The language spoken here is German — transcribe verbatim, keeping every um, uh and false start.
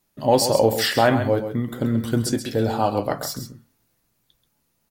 Außer auf Schleimhäuten können prinzipiell Haare wachsen.